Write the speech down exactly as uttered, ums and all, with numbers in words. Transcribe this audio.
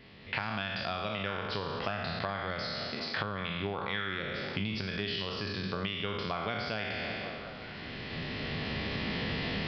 Comment, uh, let me know what sort of planting progress is occurring in your area. If you need some additional assistance from me, go to my website,